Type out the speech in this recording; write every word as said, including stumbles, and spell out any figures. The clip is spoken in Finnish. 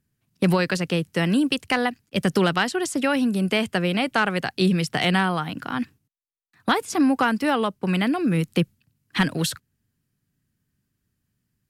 Ja voiko se kehittyä niin pitkälle, että tulevaisuudessa joihinkin tehtäviin ei tarvita ihmistä enää lainkaan? Laitisen mukaan työn loppuminen on myytti. Hän uskoo.